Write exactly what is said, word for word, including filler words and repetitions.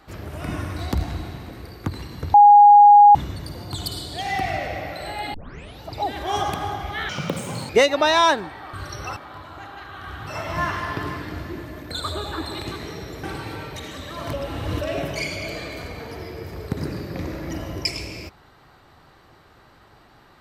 Gay kebayan.